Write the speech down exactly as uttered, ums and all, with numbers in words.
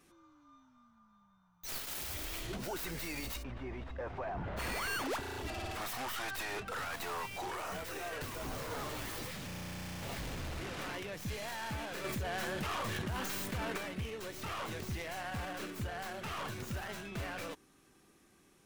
восемь девять девять эф эм. Вы слушаете радио Куранты. Мое сердце остановилось, мое сердце замерло.